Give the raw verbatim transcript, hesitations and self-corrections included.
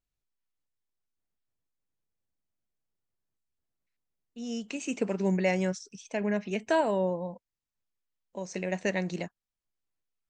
¿Y qué hiciste por tu cumpleaños? ¿Hiciste alguna fiesta o, o celebraste tranquila?